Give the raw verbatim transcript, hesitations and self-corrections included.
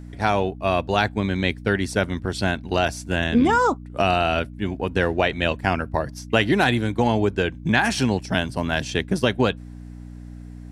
how uh, black women make thirty-seven percent less than no. uh, their white male counterparts. Like, you're not even going with the national trends on that shit. Because, like, what?